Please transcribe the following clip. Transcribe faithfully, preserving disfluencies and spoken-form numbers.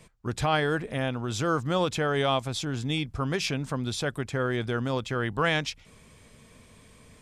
Retired and reserve military officers need permission from the Secretary of their military branch